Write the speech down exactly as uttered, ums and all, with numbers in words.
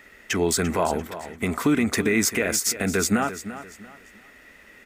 individuals involved, including today's guests, and does not